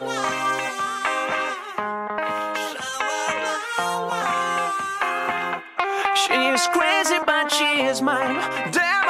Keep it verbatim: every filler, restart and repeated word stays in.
She's crazy, but she is mine. Damn.